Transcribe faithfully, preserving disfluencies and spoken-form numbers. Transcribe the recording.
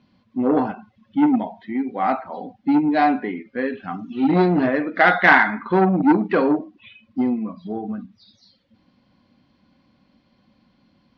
ngũ hành kim mộc thủy hỏa thổ, tim gan tỳ phế thận, liên hệ với cả càn khôn vũ trụ nhưng mà vô minh.